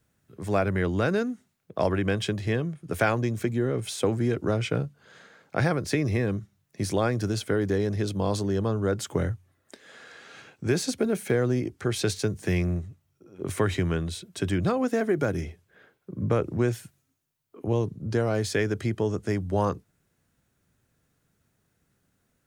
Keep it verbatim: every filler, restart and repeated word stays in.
Vladimir Lenin, already mentioned him, the founding figure of Soviet Russia. I haven't seen him. He's lying to this very day in his mausoleum on Red Square. This has been a fairly persistent thing for humans to do. Not with everybody, but with, well, dare I say, the people that they want